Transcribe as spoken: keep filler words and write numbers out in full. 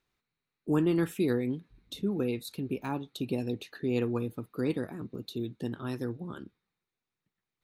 When interfering, two waves can be added together to create a wave of greater amplitude than either one.